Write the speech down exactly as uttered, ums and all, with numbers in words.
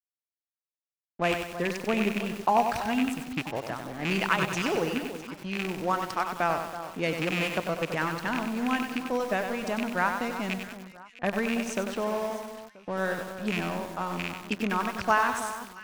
Like, there's going to be all kinds of people down there. I mean, ideally, if you want to talk about the ideal makeup of a downtown, you want people of every demographic and every social or, you know, um, economic class